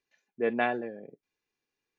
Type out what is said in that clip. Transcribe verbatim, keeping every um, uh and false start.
เดือนหน้าเลย